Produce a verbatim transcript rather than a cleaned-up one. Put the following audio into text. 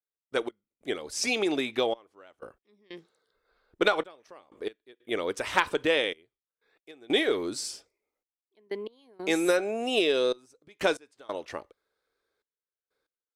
that would, you know, seemingly go on forever. Mm-hmm. But not with Donald Trump. It, it, you know, it's a half a day in the news. In the news. In the news because it's Donald Trump.